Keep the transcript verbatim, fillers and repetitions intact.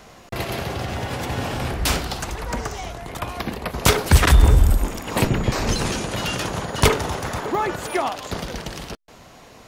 Right, Scott!